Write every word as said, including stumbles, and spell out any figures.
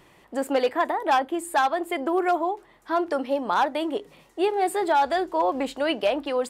जिसमें लिखा था, राखी सावंत से दूर रहो, हम तुम्हें मार देंगे। ये मैसेज आदिल को बिश्नोई गैंग की ओर